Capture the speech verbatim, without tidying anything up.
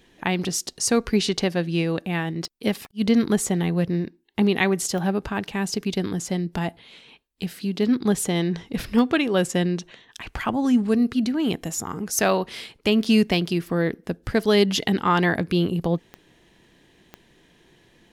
I'm just so appreciative of you. And if you didn't listen, I wouldn't, I mean, I would still have a podcast if you didn't listen, but if you didn't listen, if nobody listened, I probably wouldn't be doing it this long. So thank you. Thank you for the privilege and honor of being able